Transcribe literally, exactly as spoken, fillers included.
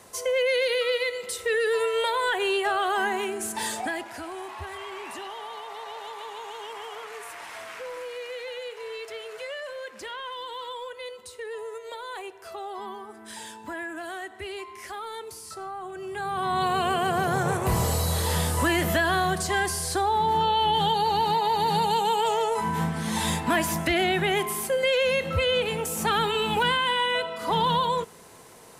Into my eyes like open doors, leading you down into my core, where I'd become so numb without a soul. My spirit sleeping somewhere cold.